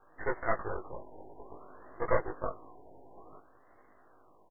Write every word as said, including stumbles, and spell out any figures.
Just calculate that. Look at this up.